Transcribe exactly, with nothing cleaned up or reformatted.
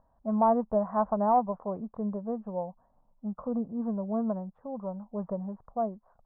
It might have been half an hour before each individual, including even the women and children, was in his place.